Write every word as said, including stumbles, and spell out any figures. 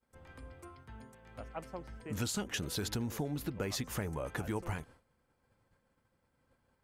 The suction system forms the basic framework of your practice.